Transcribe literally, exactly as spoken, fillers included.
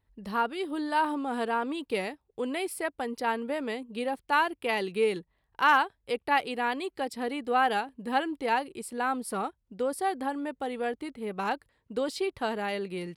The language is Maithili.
धाबीहुल्लाह महरामीकेँ उन्नैस सए पनचानबे मे गिरफ्तार कयल गेल आ एकटा ईरानी कचहरी द्वारा धर्मत्याग इस्लामसँ दोसर धर्ममे परिवर्तित होयबाक दोषी ठहरायल गेल।